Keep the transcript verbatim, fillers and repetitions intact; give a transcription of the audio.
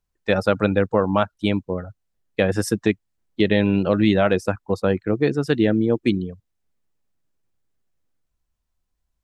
te hace aprender por más tiempo, ¿verdad? Que a veces se te quieren olvidar esas cosas y creo que esa sería mi opinión.